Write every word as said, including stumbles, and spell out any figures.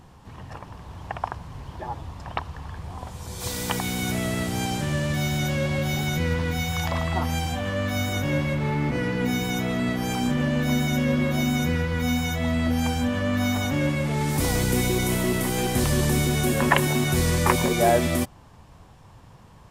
Hey guys.